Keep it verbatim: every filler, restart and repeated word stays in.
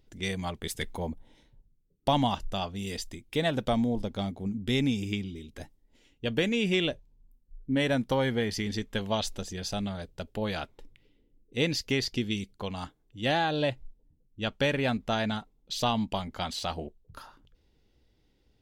gmail piste com pamahtaa viesti keneltäpä muultakaan kuin Benny Hilliltä. Ja Benny Hill meidän toiveisiin sitten vastasi ja sanoi, että pojat, ensi keskiviikkona jäälle ja perjantaina Sampan kanssa hukkaa.